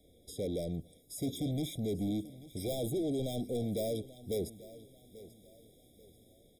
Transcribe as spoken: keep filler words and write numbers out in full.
sellem, seçilmiş Nebi, razı olunan önder ve